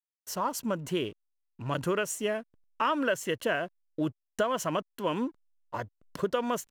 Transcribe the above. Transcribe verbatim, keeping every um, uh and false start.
Sauce मध्ये मधुरस्य आम्लस्य च उत्तमसमत्वम् अद्भुतम् अस्ति।